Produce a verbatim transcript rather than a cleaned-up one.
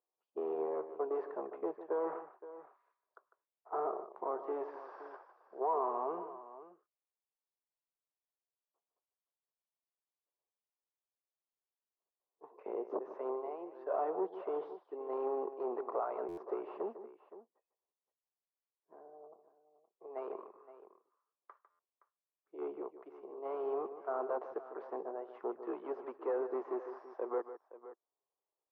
here for this computer. Uh, for this one, okay, it's the same name, so I will change the name in the client station. Uh, name, name. Here your P C name, uh, that's the first thing that I should do, just because this is server